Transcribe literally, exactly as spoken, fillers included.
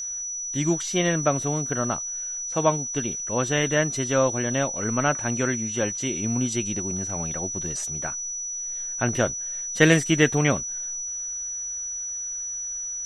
미국 씨엔엔 방송은 그러나 서방국들이 러시아에 대한 제재와 관련해 얼마나 단결을 유지할지 의문이 제기되고 있는 상황이라고 보도했습니다. 한편 젤렌스키 대통령은